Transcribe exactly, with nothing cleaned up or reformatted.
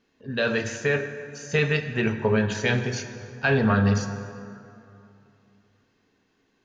la de ser sede de los comerciantes alemanes.